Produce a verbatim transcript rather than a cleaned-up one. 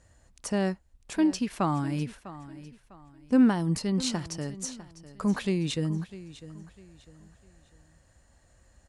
To twenty-five. The mountain shattered. Conclusion.